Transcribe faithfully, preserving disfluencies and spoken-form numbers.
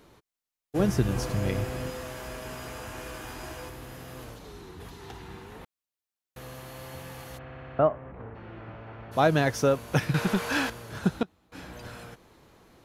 Coincidence to me. Well, bye, Max Up.